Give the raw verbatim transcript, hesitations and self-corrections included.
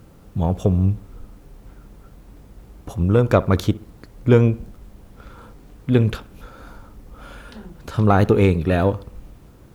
หมอผมผมเริ่มกลับมาคิดเรื่องเรื่องทำร้ายตัวเองอีกแล้ว